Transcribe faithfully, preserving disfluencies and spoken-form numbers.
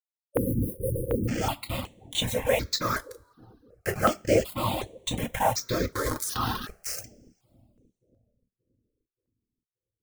Like she's a red type, but not therefore to be passed over in silence.